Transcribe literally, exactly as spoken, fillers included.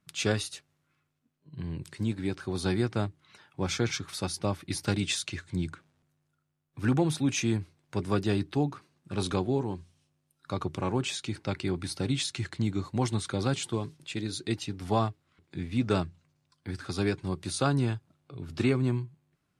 часть книг Ветхого Завета, вошедших в состав исторических книг. В любом случае, подводя итог разговору, как о пророческих, так и об исторических книгах, можно сказать, что через эти два вида ветхозаветного писания в древнем